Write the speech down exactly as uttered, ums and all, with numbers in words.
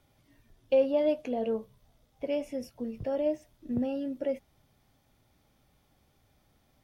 Ella declaró: "Tres escultores me impresionaron.